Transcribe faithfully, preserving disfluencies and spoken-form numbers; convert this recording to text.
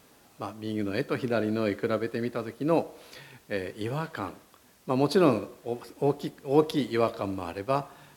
まあ、右の絵と左の絵比べてみた時の、えー、違和感、まあ、もちろん大きい、大きい違和感もあれば